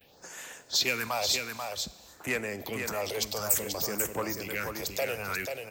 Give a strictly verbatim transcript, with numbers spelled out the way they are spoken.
Si además, si además tiene en contra el resto de formaciones políticas que están en el